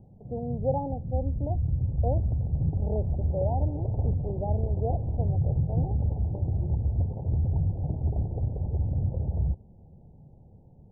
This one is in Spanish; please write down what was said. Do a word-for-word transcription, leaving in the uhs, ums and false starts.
Un gran ejemplo es recuperarme y cuidarme yo como persona.